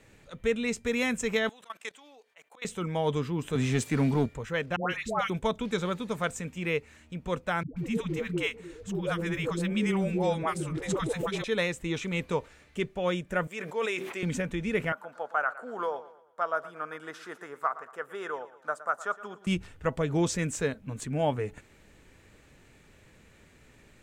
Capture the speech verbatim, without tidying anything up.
per le esperienze che hai avuto anche tu, è questo il modo giusto di gestire un gruppo, cioè dare rispetto un po' a tutti e soprattutto far sentire importanti tutti, perché, scusa Federico se mi dilungo, ma sul discorso di Fasce Celesti io ci metto che poi, tra virgolette, mi sento di dire che è anche un po' paraculo Palladino nelle scelte che fa, perché è vero, dà spazio a tutti, però poi Gosens non si muove.